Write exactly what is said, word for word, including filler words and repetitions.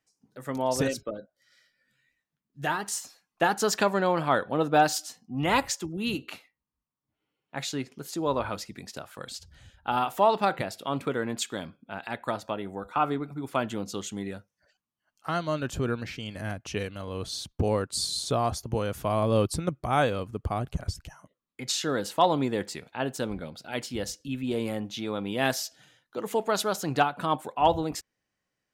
from all Same. this, but that's that's us covering Owen Hart, one of the best. Next week, actually, let's do all the housekeeping stuff first. Uh, follow the podcast on Twitter and Instagram uh, at Crossbody of Work. Javi, where can people find you on social media? I'm on the Twitter machine at JMello Sports. Sauce the boy a follow. It's in the bio of the podcast account. It sure is. Follow me there too. At It's Evan Gomes. I T S E V A N G O M E S. Go to full press wrestling dot com for all the links